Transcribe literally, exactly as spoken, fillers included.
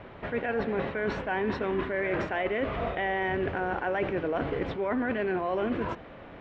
That is my first time, so I'm very excited, and uh, I like it a lot. It's warmer than in Holland. It's